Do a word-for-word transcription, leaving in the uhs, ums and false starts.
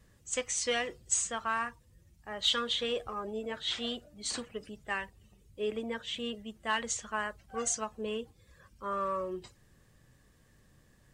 sexuelle sera euh, changée en énergie du souffle vital. Et l'énergie vitale sera transformée en